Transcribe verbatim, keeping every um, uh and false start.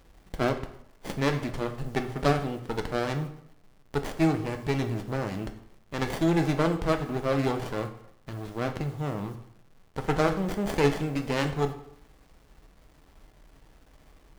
Top, Snapsy-Top had been forgotten for the time, but still he had been in his mind, and as soon as Ivan parted with Alyosha and was walking home, the forgotten sensation began to